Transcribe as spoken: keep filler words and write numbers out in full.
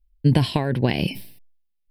the hard way.